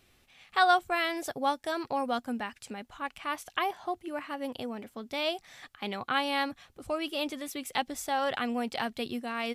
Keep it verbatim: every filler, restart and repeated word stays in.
Hello friends, welcome or welcome back to my podcast. I hope you are having a wonderful day. I know I am. Before we get into this week's episode, I'm going to update you guys